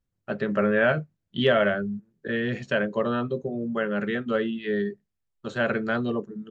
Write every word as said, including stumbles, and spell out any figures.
a temprana edad y ahora eh, estarán coronando con un buen arriendo ahí, eh, no sé, arrendándolo, poniendo